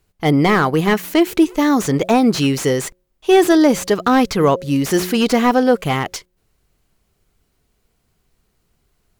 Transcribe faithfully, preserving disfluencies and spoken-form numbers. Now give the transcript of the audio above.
And now we have fifty thousand end users. Here's a list of ITEROP users for you to have a look at.